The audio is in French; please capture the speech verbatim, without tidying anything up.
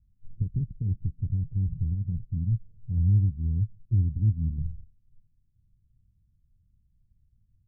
Cette espèce se rencontre en Argentine, en Uruguay et au Brésil.